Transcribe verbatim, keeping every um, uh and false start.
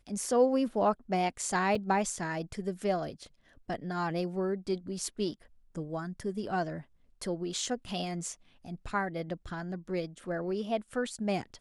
And so we walked back side by side to the village, but not a word did we speak, the one to the other, till we shook hands and parted upon the bridge where we had first met.